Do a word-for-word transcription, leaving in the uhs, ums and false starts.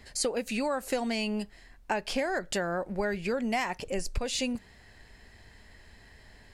So if you're filming a character where your neck is pushing